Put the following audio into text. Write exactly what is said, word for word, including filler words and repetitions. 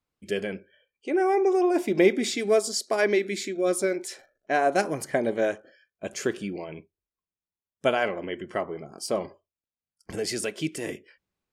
didn't. You know, I'm a little iffy. Maybe she was a spy, maybe she wasn't. Uh, that one's kind of a, a tricky one. But I don't know, maybe probably not. So, and then she's like, Kite,